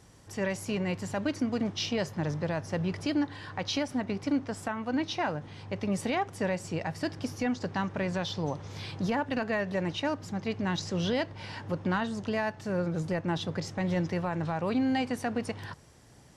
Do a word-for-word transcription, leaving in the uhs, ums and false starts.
России на эти события, мы будем честно разбираться, объективно, а честно, объективно это с самого начала. Это не с реакцией России, а все-таки с тем, что там произошло. Я предлагаю для начала посмотреть наш сюжет, вот наш взгляд, взгляд нашего корреспондента Ивана Воронина на эти события.